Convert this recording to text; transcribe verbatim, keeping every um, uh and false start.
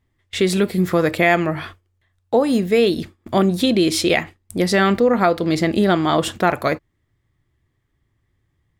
She's looking for the camera. Oi vei on jidisiä ja se on turhautumisen ilmaus tarkoittaa.